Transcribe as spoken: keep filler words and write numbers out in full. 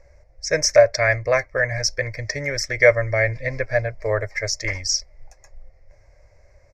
Since that time, Blackburn has been continuously governed by an independent Board of Trustees.